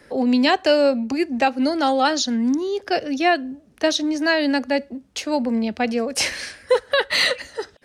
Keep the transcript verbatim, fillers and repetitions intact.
У меня-то быт давно налажен. Ника... Я даже не знаю иногда, чего бы мне поделать.